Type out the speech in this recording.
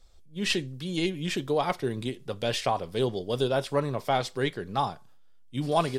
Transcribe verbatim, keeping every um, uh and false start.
you should be you should go after and get the best shot available, whether that's running a fast break or not. You want to